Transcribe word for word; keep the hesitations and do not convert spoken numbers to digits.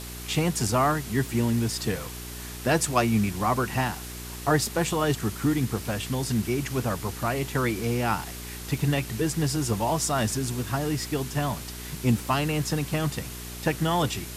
Chances are you're feeling this too. That's why you need Robert Half. Our specialized recruiting professionals engage with our proprietary A I to connect businesses of all sizes with highly skilled talent in finance and accounting, technology,